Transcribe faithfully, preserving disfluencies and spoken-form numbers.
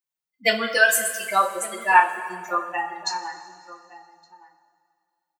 De multe ori se stricau peste garduri dintr-o gradă în cealaltă.